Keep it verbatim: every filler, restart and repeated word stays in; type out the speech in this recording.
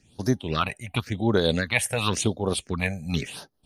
El titular i que figure en aquesta és el seu corresponent N I F.